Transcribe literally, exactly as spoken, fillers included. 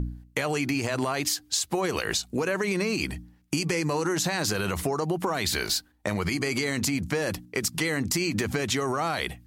L E D headlights, spoilers, whatever you need. eBay Motors has it at affordable prices. And with eBay Guaranteed Fit, it's guaranteed to fit your ride.